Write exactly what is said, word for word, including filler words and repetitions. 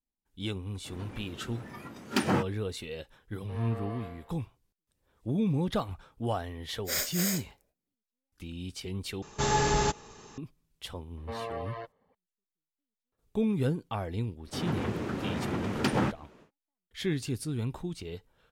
英雄必出，我热血荣辱与共，无魔障万兽皆灭，敌千秋称雄。公元二零五七年，地球人口暴涨，世界资源枯竭，